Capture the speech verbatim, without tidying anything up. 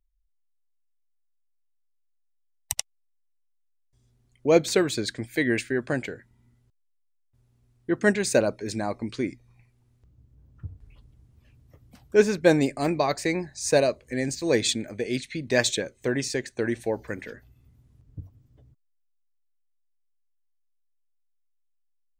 Web Services configures for your printer. Your printer setup is now complete. This has been the unboxing, setup, and installation of the H P DeskJet thirty-six thirty-four printer.